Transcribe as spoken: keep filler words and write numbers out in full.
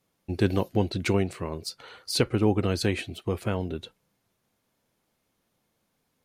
did not want to join France, separate organizations were founded.